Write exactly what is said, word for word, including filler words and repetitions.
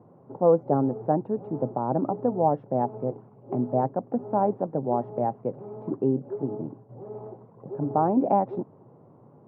Close down the center to the bottom of the wash basket and back up the sides of the wash basket to aid cleaning. The combined action